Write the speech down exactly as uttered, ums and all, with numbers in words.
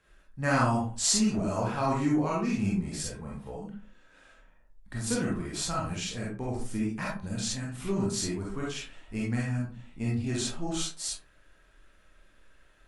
"Now, see well how you are leading me," said Wingfold, considerably astonished at both the aptness and fluency with which a man in his host's